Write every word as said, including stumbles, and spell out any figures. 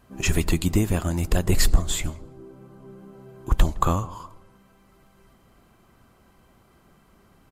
Je vais te guider vers un état d'expansion où ton corps